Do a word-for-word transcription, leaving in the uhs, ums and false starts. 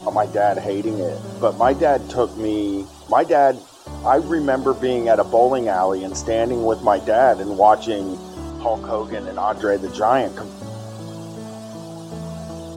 my dad hating it. But my dad took me, my dad, I remember being at a bowling alley and standing with my dad and watching Hulk Hogan and Andre the Giant